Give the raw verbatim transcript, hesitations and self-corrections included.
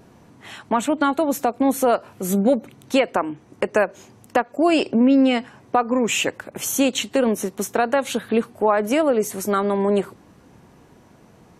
Маршрутный автобус столкнулся с бобкетом. Это такой мини-погрузчик. Все четырнадцать пострадавших легко отделались. В основном у них